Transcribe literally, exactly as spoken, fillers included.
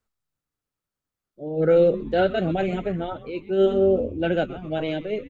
और ज्यादातर हमारे यहाँ पे, हाँ, एक लड़का था हमारे यहाँ पे,